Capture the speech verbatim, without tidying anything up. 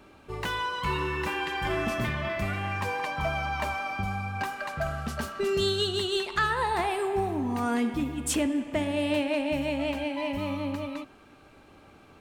你爱我一千倍。